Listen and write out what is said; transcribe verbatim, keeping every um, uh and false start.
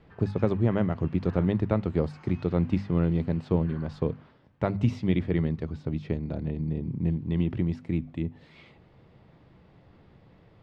questo caso qui a me mi ha colpito talmente tanto che ho scritto tantissimo nelle mie canzoni, ho messo tantissimi riferimenti a questa vicenda nei, nei, nei miei primi scritti.